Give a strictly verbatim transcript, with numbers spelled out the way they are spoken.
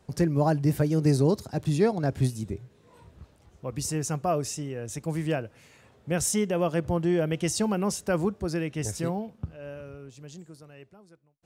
le moral défaillant des autres. À plusieurs, on a plus d'idées. Bon, puis c'est sympa aussi, c'est convivial. Merci d'avoir répondu à mes questions. Maintenant, c'est à vous de poser les questions. Euh, J'imagine que vous en avez plein. Vous êtes